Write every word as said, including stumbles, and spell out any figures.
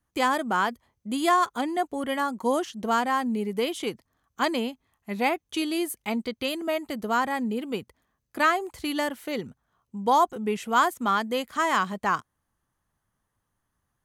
ત્યારબાદ દિયા અન્નપૂર્ણા ઘોષ દ્વારા નિર્દેશિત અને રેડ ચિલીઝ એન્ટરટેઈનમેન્ટ દ્વારા નિર્મિત ક્રાઈમ થ્રિલર ફિલ્મ બોબ બિશ્વાસમાં દેખાયા હતા.